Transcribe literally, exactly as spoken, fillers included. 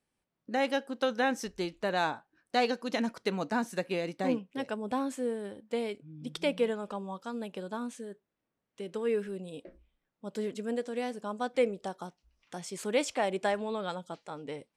大学とダンスって言ったら大学じゃなくてもダンスだけやりたいって、うん、なんかもうダンスで生きていけるのかも分かんないけど、ダンスってどういう風に、まあ、自分でとりあえず頑張ってみたかったし、それしかやりたいものがなかったんで、